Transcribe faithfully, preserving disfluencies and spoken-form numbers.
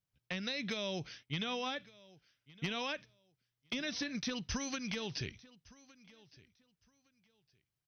And they go, you know what? You know what? Innocent until proven guilty.